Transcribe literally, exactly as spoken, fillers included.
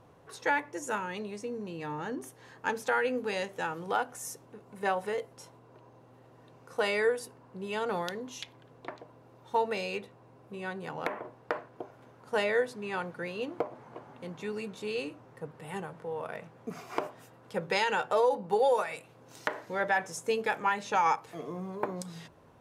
abstract design using neons. I'm starting with um, Luxe Velvet, Claire's Neon Orange, Homemade Neon Yellow, Claire's Neon Green, and Julie G, Cabana Boy. Cabana, oh boy! We're about to stink up my shop. Mm-hmm.